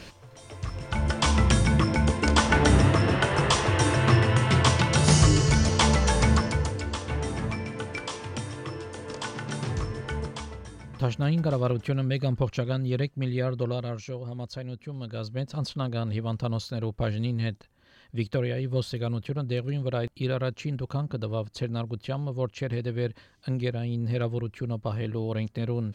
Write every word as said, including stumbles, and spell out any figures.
Դաշնային կառավարությունը մեկ ամբողջական երեք միլիարդ դոլար արժող համաձայնություն մգազմեց անձնական հիվանդանոցներու բաժնին հետ։ Վիկտորիայի ոստիկանությունը դեղին վրա իր առաջին դուքան կդվավ ցերնարգությամբ, որ չեր հետևեր ընկերային հերավորությունը պահելու օրենքներուն։